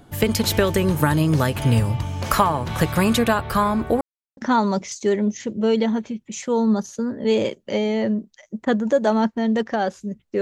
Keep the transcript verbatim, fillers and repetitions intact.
Vintage building running like new. Call click Grainger dot com or kalmak istiyorum. Şu böyle hafif bir şey olmasın ve e, tadı da damaklarında kalsın istiyorum.